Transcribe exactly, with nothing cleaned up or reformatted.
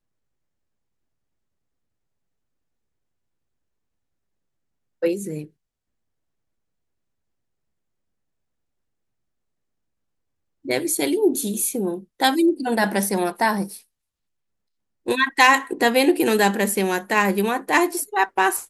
Pois é. Deve ser lindíssimo. Tá vendo que não dá para ser uma tarde? Uma tarde, tá vendo que não dá para ser uma tarde? Uma tarde você vai passar